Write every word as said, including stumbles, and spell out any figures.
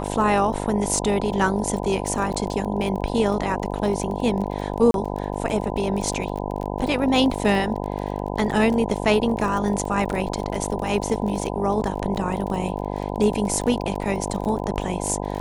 fly off when the sturdy lungs of the excited young men pealed out the closing hymn will forever be a mystery. But it remained firm, and only the fading garlands vibrated as the waves of music rolled up and died away, leaving sweet echoes to haunt the place